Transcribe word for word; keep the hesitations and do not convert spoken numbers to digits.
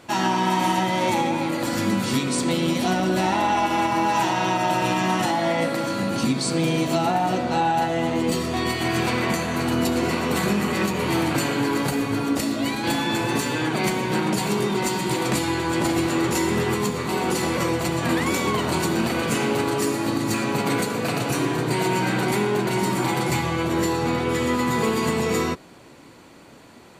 Keeps me alive, keeps me alive.